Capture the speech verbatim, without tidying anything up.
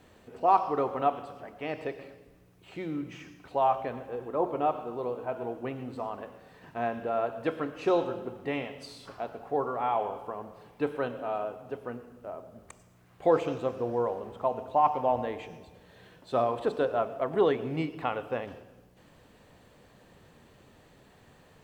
The clock would open up. It's a gigantic, huge clock, and it would open up. The little, it had little wings on it, and uh, different children would dance at the quarter hour from different uh, different uh, portions of the world. It was called the Clock of All Nations. So it's just a, a, a really neat kind of thing.